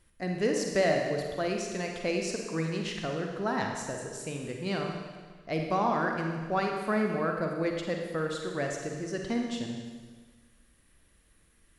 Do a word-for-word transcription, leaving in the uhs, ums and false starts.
And this bed was placed in a case of greenish-colored glass, as it seemed to him, a bar in the white framework of which had first arrested his attention.